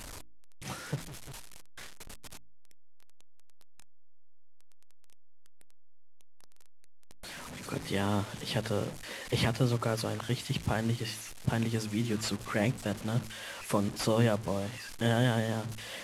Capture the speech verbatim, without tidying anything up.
Oh Gott, ja, ich hatte, ich hatte sogar so ein richtig peinliches, peinliches Video zu Crank That, ne? Von Soulja Boy. Ja, ja, ja.